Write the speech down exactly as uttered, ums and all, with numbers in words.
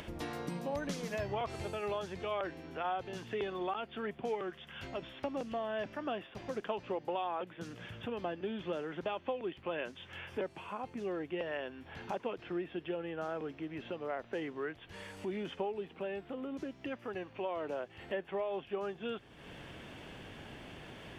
Good morning and welcome to Better Lawns and Gardens. I've been seeing lots of reports of some of my, from my horticultural blogs and some of my newsletters about foliage plants. They're popular again. I thought Teresa, Joni, and I would give you some of our favorites. We use foliage plants a little bit different in Florida. Ed Thralls joins us.